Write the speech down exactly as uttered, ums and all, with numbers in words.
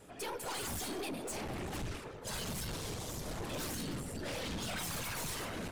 Don't waste a minute!